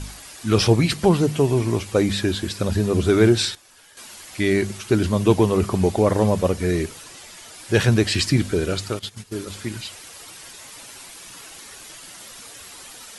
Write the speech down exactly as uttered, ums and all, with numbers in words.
Los obispos de todos los países están haciendo los deberes que usted les mandó cuando les convocó a Roma para que dejen de existir pederastas entre las filas.